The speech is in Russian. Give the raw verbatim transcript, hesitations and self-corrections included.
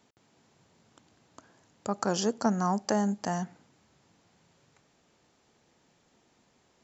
покажи канал тнт